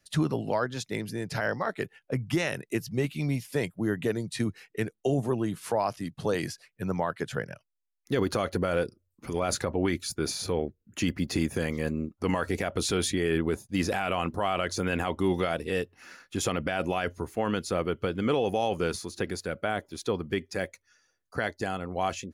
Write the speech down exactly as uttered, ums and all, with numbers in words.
two of the largest names in the entire market. Again, it's making me think we are getting to an overly frothy place in the markets right now. Yeah, we talked about it for the last couple of weeks, this whole G P T thing and the market cap associated with these add-on products, and then how Google got hit just on a bad live performance of it. But in the middle of all of this, let's take a step back. There's still the big tech crackdown in Washington,